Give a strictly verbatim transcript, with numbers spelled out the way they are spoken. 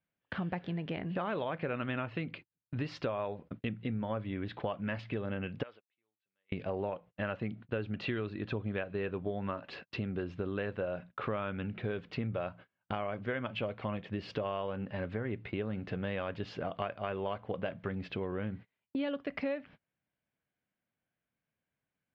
come back in again. Yeah, I like it. And I mean, I think this style, in, in my view, is quite masculine, and it does appeal to me a lot. And I think those materials that you're talking about there, the walnut timbers, the leather, chrome and curved timber, are very much iconic to this style and, and are very appealing to me. I just, I, I like what that brings to a room. Yeah, look, the curve